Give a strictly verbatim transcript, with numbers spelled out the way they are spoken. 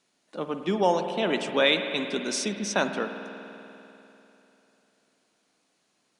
of a dual carriageway into the city centre.